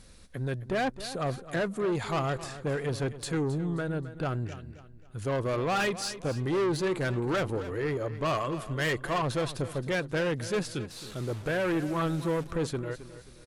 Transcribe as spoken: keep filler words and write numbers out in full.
In the depths of every heart there is a tomb and a dungeon. Though the lights, the music, and revelry above may cause us to forget their existence and the buried ones or prisoners,